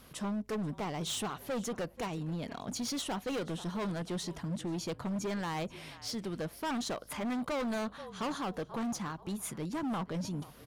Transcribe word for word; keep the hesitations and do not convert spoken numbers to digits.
充跟我们带来耍废这个概念哦。其实耍废有的时候呢，就是腾出一些空间来，适度的放手，才能够呢好好的观察彼此的样貌跟性